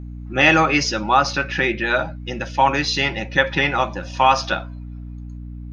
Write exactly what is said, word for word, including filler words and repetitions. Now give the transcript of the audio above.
Melo is a master trader in the Foundation and captain of the Faster.